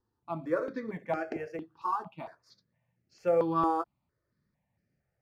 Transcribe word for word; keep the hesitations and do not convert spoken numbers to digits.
Um, the other thing we've got is a podcast. So uh,